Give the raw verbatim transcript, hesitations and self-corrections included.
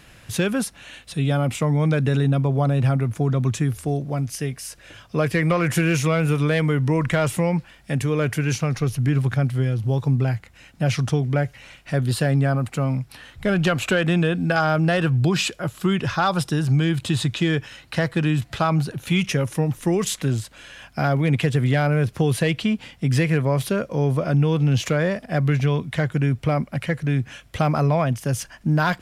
service. So Jan Armstrong on that deadly number one eight hundred four two two four one six. I'd like to acknowledge traditional owners of the land where we broadcast from, and to all our traditional across the beautiful country as welcome Black, National Talk Black, have you saying Jan Armstrong. Going to jump straight in it. Um, native bush fruit harvesters move to secure Kakadu plums future from fraudsters. Uh, we're going to catch up with Jan with Paul Seiki, Executive Officer of uh, Northern Australia Aboriginal Kakadu Plum, uh, Kakadu Plum Alliance. That's N A C